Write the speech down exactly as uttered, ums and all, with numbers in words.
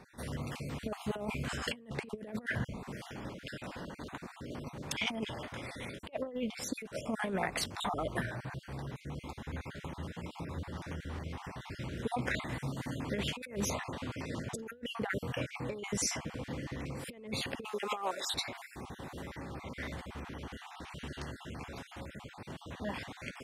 N F P, whatever. And get ready to see the climax part. Yep, there she is. The loading dock is finished being demolished.